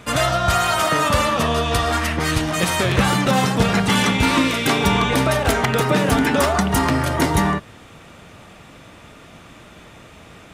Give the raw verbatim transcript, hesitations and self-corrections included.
Esperando por ti, esperando, esperando.